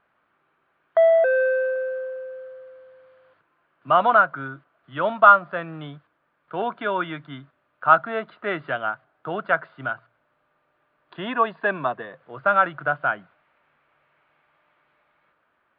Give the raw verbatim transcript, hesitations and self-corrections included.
まもなくよんばん線に東京行き各駅停車が到着します。黄色い線までお下がりください。